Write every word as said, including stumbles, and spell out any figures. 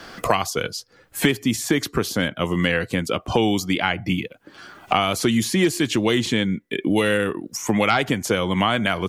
process. fifty-six percent of Americans oppose the idea. Uh, so you see a situation where, from what I can tell in my analysis,